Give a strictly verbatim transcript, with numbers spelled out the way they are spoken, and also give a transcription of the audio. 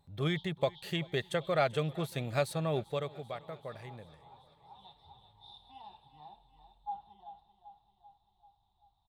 ଦୁଇଟି ପକ୍ଷୀ ପେଚକ ରାଜଙ୍କୁ ସିଂହାସନ ଉପରକୁ ବାଟ କଢ଼ାଇ ନେଲେ ।